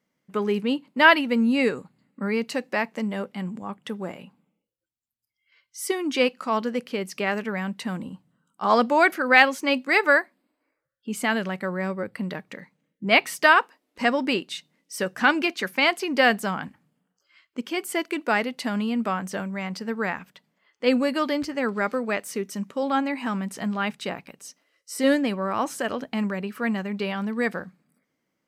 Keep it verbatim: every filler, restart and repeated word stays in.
believe me, not even you." Maria took back the note and walked away. Soon Jake called to the kids gathered around Tony. "All aboard for Rattlesnake River." He sounded like a railroad conductor. "Next stop, Pebble Beach, so come get your fancy duds on." The kids said goodbye to Tony and Bonzo and ran to the raft. They wiggled into their rubber wetsuits and pulled on their helmets and life jackets. Soon they were all settled and ready for another day on the river.